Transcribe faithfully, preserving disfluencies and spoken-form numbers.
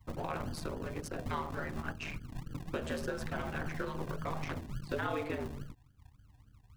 the bottom, so like I said, not very much, but just as kind of an extra little precaution. So now we can